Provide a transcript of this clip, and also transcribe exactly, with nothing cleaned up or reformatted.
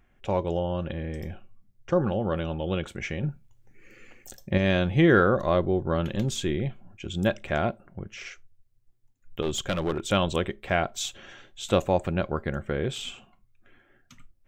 toggle on a terminal running on the Linux machine. And here I will run N C, which is netcat, which does kind of what it sounds like. It cats stuff off a network interface.